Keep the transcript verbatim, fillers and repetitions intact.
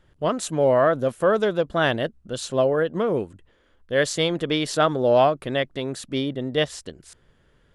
Once more, the further the planet, the slower it moved. There seemed to be some law connecting speed and distance.